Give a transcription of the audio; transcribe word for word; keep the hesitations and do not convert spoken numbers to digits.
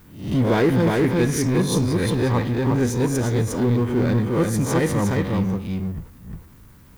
Die Wi-Fi-begrenzten Nutzungsrechte hat die Bundesnetzagentur nur für einen kurzen Zeitraum vergeben.